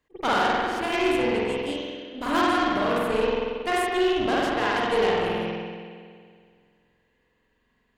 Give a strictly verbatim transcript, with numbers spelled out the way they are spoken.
Park شہری زندگی کی بھاگ دوڑ سے تسکین بخش راحت دلاتے ہیں۔